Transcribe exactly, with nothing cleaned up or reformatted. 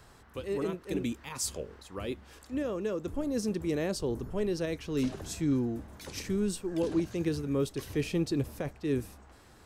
But we're not going to be assholes, right? No, no. The point isn't to be an asshole. The point is actually to choose what we think is the most efficient and effective